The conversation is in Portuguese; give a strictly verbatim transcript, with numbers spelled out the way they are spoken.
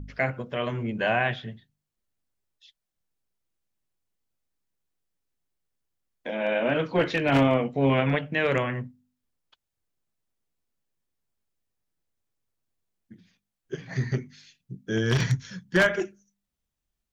Ficar controlando umidade. É, eu não curti não, pô, é muito neurônio. É, pior que